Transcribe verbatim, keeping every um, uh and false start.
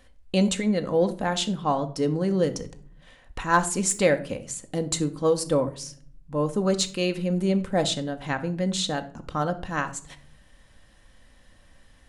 entering an old-fashioned hall dimly lighted, past a staircase and two closed doors, both of which gave him the impression of having been shut upon a past